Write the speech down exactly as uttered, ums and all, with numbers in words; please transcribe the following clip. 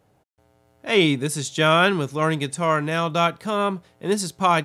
Hey, this is John with learning guitar now dot com, and this is podcast